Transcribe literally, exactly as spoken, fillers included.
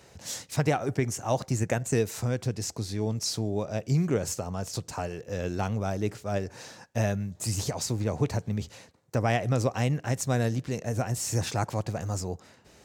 Ich fand ja übrigens auch diese ganze Feuilleton-Diskussion zu äh, Ingress damals total äh, langweilig, weil ähm, sie sich auch so wiederholt hat, nämlich da war ja immer so ein, eins meiner Lieblings, also eins dieser Schlagworte war immer so